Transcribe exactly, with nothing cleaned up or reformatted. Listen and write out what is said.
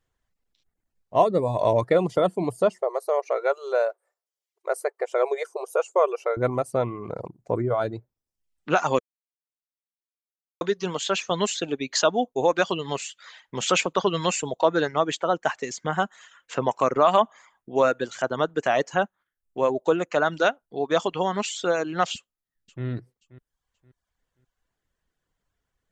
اه ده بقى هو كده مش شغال في المستشفى مثلا، هو شغال مثلا كان شغال مدير في مستشفى، ولا شغال مثلا طبيب عادي؟ لا، هو بيدي المستشفى نص اللي بيكسبه وهو بياخد النص. المستشفى بتاخد النص مقابل ان هو بيشتغل تحت اسمها في مقرها وبالخدمات بتاعتها و- وكل الكلام ده، وبياخد هو نص لنفسه. امم